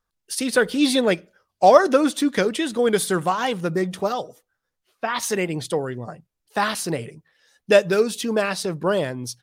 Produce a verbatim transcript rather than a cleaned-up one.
Steve Sarkisian, like, are those two coaches going to survive the Big twelve? Fascinating storyline. Fascinating that those two massive brands